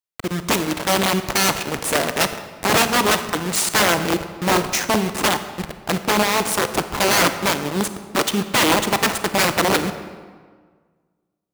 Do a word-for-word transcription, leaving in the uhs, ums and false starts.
Indeed, when on party observer, I would often sternly, my true friend, and by all sorts of polite names, which he bore to the best of my belief,